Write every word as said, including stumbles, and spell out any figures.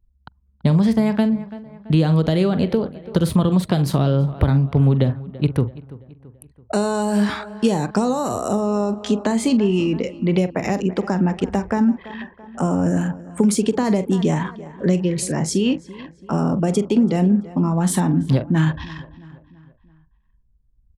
Yang mau saya tanyakan, di anggota dewan itu terus merumuskan soal Perang Pemuda itu? Uh, ya kalau uh, kita sih di, di D P R itu karena kita kan uh, fungsi kita ada tiga, legislasi, uh, budgeting dan pengawasan. Ya. Nah